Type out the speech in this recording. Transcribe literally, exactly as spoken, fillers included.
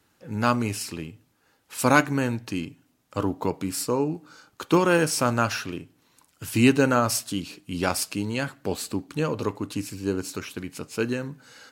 na mysli fragmenty rukopisov, ktoré sa našli v jedenástich jaskyniach postupne od roku tisícdeväťstoštyridsaťsedem